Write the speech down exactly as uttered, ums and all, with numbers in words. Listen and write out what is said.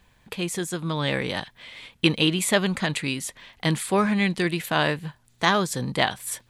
cases of malaria in eighty-seven countries and four hundred thirty-five thousand deaths.